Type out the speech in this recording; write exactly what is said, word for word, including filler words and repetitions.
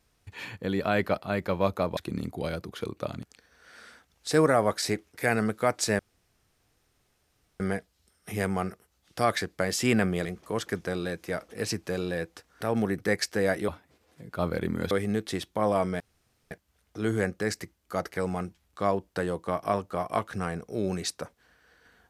Eli aika, aika vakavakin niin kuin ajatukseltaan. Seuraavaksi käännämme katseemme hieman taaksepäin siinä mielin kosketelleet ja esitelleet Talmudin tekstejä, jo, kaveri myös. joihin nyt siis palaamme lyhyen tekstikatkelman kautta, joka alkaa Aknain uunista.